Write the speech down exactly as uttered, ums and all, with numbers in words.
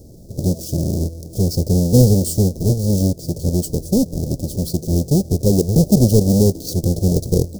Donc, j'ai un certain nombre d'injonctions pour exiger que ces travaux soient faits, pour des questions de sécurité. Donc là, il y a beaucoup déjà d'immeubles qui sont en train d'être